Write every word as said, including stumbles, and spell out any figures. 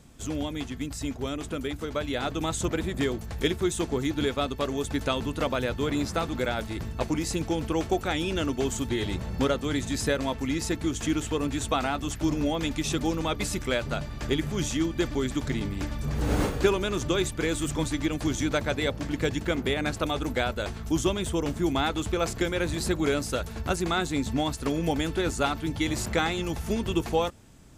Um homem de vinte e cinco anos também foi baleado, mas sobreviveu. Ele foi socorrido e levado para o Hospital do Trabalhador em estado grave. A polícia encontrou cocaína no bolso dele. Moradores disseram à polícia que os tiros foram disparados por um homem que chegou numa bicicleta. Ele fugiu depois do crime. Pelo menos dois presos conseguiram fugir da cadeia pública de Cambé nesta madrugada. Os homens foram filmados pelas câmeras de segurança. As imagens mostram o momento exato em que eles caem no fundo do fórum.